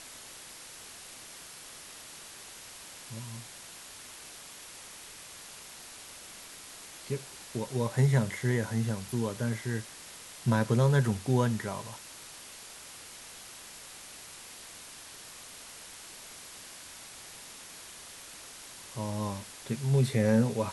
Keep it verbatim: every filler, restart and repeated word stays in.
哦，就我我很想吃，也很想做，但是买不到那种锅，你知道吧？哦，对，目前我